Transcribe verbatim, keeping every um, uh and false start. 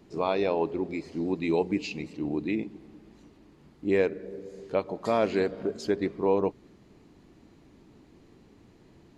izdvajao od drugih ljudi, običnih ljudi, jer, kako kaže sveti prorok,